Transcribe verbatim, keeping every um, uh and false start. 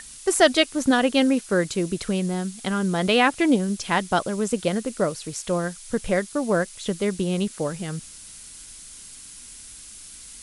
The subject was not again referred to between them, and on Monday afternoon Tad Butler was again at the grocery store, prepared for work should there be any for him.